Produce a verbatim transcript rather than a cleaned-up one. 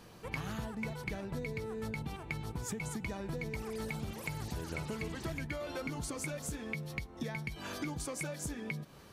All the hot girl them, sexy girl them. I love it when the girl them look so sexy. Yeah, look so sexy.